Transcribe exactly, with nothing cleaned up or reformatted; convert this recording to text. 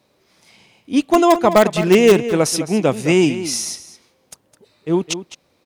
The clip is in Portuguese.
E quando eu acabar de ler pela segunda vez, eu